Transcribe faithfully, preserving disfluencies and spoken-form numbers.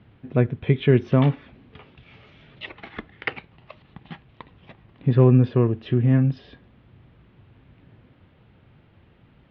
like the picture itself. He's holding the sword with two hands.